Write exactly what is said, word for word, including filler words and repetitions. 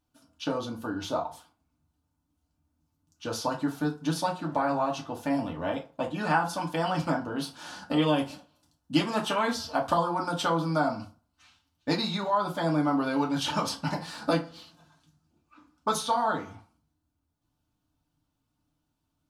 chosen for yourself. Just like your just like your biological family, right? Like you have some family members and you're like, given the choice, I probably wouldn't have chosen them. Maybe you are the family member they wouldn't have chosen. Right? Like, but sorry.